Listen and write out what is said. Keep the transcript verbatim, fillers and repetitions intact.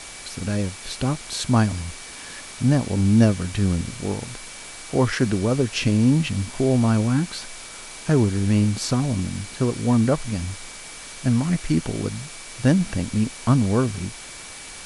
that I have stopped smiling, and that will never do in the world. For should the weather change and cool my wax, I would remain solemn until it warmed up again, and my people would then think me unworthy